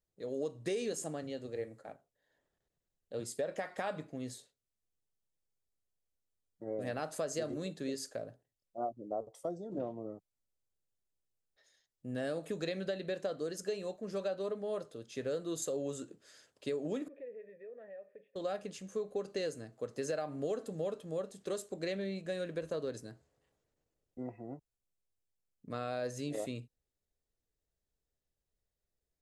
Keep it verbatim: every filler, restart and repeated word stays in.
Eu odeio essa mania do Grêmio, cara. Eu espero que acabe com isso. O É, Renato fazia ele- muito isso, cara. ah, Renato fazia mesmo, né? Não que o Grêmio da Libertadores ganhou com jogador morto, tirando só os. Porque o único que ele reviveu, na real, que foi titular aquele time foi o Cortez, né? Cortez era morto, morto, morto, e trouxe pro Grêmio e ganhou a Libertadores, né? Uhum, Mas, é. enfim.